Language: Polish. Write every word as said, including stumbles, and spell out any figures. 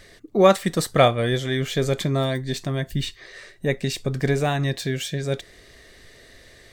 ułatwi to sprawę, jeżeli już się zaczyna gdzieś tam jakiś, jakieś podgryzanie, czy już się zaczyna